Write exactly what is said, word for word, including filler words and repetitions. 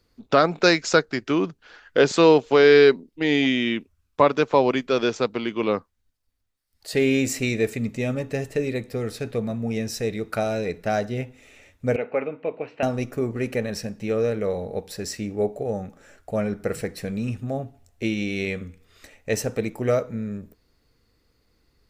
tanta exactitud. Eso fue mi parte favorita de esa película. Sí, sí, definitivamente este director se toma muy en serio cada detalle. Me recuerda un poco a Stanley Kubrick en el sentido de lo obsesivo con, con el perfeccionismo. Y esa película, mm,